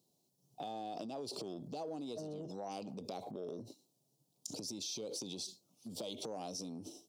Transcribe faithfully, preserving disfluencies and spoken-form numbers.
Uh, and that was cool. That one he had to do right at the back wall because his shirts are just vaporizing